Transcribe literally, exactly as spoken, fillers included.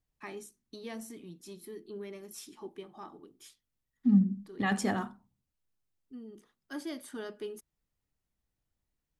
还是一样是雨季，就是因为那个气候变化的问题。嗯，了对，解了。嗯，而且除了冰。